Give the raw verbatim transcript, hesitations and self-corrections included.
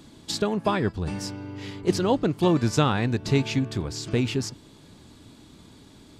stone fireplace. It's an open flow design that takes you to a spacious